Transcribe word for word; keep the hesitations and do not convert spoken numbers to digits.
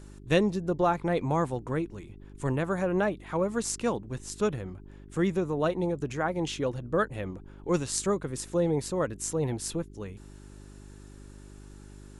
Then did the Black Knight marvel greatly, for never had a knight, however skilled, withstood him, for either the lightning of the dragon shield had burnt him, or the stroke of his flaming sword had slain him swiftly.